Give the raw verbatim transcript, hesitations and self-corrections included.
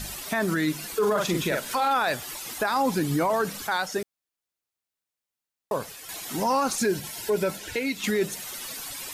Henry, the rushing champ, five thousand yards passing. Losses for the Patriots